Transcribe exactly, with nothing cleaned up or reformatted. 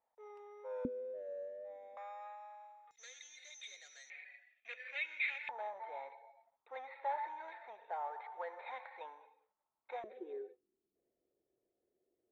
Ladies and gentlemen, the plane has landed. Please fasten your seatbelt when taxiing. Thank you.